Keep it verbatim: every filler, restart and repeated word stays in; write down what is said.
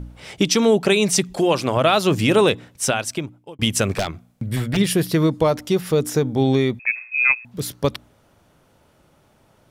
І чому українці кожного разу вірили царським обіцянкам? В більшості випадків це були спадкові